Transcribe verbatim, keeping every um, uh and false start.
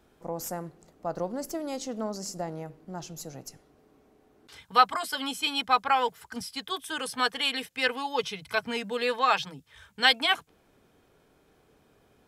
Вопросы. Подробности внеочередного заседания в нашем сюжете. Вопрос о внесении поправок в Конституцию рассмотрели в первую очередь, как наиболее важный. На днях